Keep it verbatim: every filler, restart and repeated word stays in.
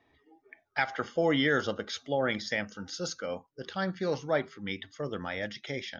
After four years of exploring San Francisco, the time feels right for me to further my education.